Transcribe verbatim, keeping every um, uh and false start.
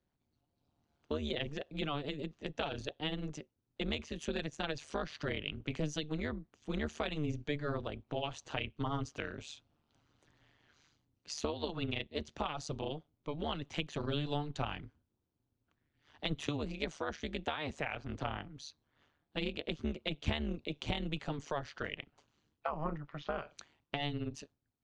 Well, yeah, exa you know, it, it, it does, and it makes it so that it's not as frustrating because, like, when you're when you're fighting these bigger, like, boss type monsters, soloing it, it's possible, but one, it takes a really long time, and two, it can get frustrating. You could die a thousand times. Like, it, it can it can it can become frustrating. Oh, one hundred percent. And